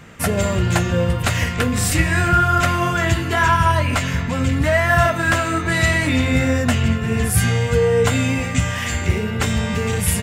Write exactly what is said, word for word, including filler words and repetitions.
And you and I will never be in this way.